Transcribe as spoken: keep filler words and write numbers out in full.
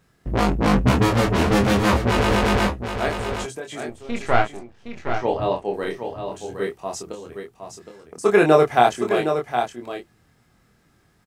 Right? So that's just that's using key tracking, key track, control L F O rate, control L F O rate, great possibility, great possibility. Let's look at another patch. We might, another patch we might.